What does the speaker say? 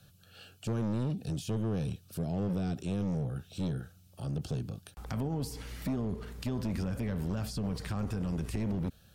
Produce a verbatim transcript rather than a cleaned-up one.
Join me and Sugar Ray for all of that and more here on The Playbook. I almost feel guilty because I think I've left so much content on the table.